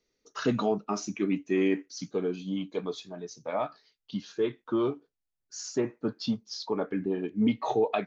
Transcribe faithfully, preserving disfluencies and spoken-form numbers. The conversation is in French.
très grande insécurité psychologique, émotionnelle, et cetera, qui fait que ces petites, ce qu'on appelle des micro